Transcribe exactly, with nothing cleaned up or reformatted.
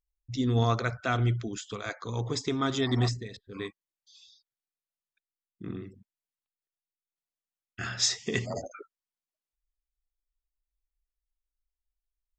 continuo a grattarmi i pustole, ecco, ho questa immagine di me stesso lì. Mm. Ah, sì.